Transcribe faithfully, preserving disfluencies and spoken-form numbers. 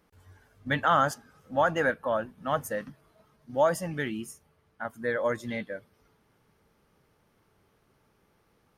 When asked what they were called, North said, "Boysenberries," after their originator.